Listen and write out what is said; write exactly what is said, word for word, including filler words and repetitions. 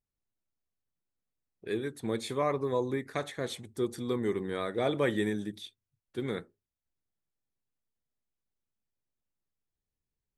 Evet, maçı vardı vallahi, kaç kaç bitti hatırlamıyorum ya. Galiba yenildik. Değil mi?